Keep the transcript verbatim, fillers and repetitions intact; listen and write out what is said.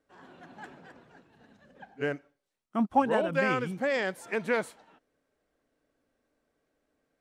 Then I'm pointing rolled at down me. his pants and just